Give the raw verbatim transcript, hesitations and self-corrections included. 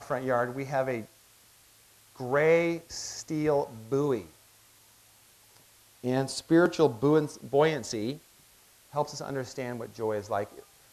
front yard, we have a gray steel buoy. And spiritual buoyancy helps us understand what joy is like.